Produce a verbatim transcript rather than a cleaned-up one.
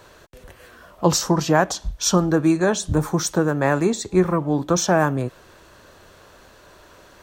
Els forjats són de bigues de fusta de melis i revoltó ceràmic.